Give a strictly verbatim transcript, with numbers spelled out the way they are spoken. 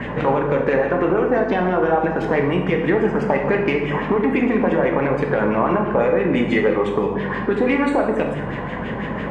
Cover करते रहता हूं, तो जरूर से चैनल अगर आपने सब्सक्राइब नहीं किया जरूर से सब्सक्राइब करके नोटिफिकेशन का जो आइकॉन है उसे टर्न ऑन कर लीजिएगा दोस्तों। तो चलिए दोस्तों अभी सब